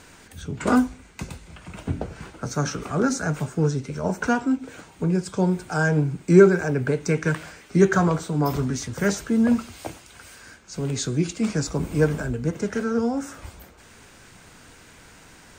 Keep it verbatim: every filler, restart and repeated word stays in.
Super. Das war schon alles. Einfach vorsichtig aufklappen. Und jetzt kommt ein, irgendeine Bettdecke. Hier kann man es nochmal so ein bisschen festbinden. Das ist aber nicht so wichtig. Jetzt kommt irgendeine Bettdecke da drauf.